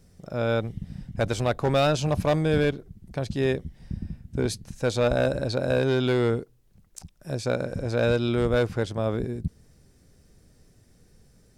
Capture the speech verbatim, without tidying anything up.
en þetta er svona komið aðeins svona fram yfir kannski þú veist þessa, þessa eðlilegu þessa, þessa eðlilegu vegferð sem að við